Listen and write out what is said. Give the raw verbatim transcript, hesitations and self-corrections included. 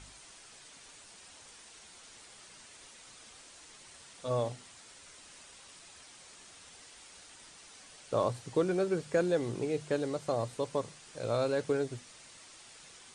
اه. ده اصل كل الناس بتتكلم، نيجي نتكلم مثلا على السفر، لا الاقي كل الناس